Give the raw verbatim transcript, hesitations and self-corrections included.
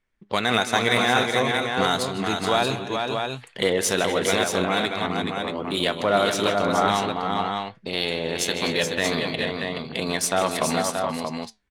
Ponen la sangre en alto, más un ritual, eh, se la vuelven a tomar y, con- y ya por habérsela tomado, eh, se convierte en, en, en esa famosa.